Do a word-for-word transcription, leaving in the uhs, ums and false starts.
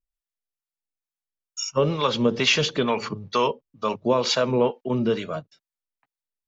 Són les mateixes que en el frontó, del qual sembla un derivat.